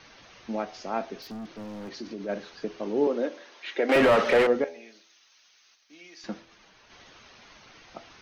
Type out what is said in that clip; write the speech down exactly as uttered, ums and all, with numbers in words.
com WhatsApp, assim, com esses lugares que você falou, né? Acho que é melhor, porque aí organiza. Isso.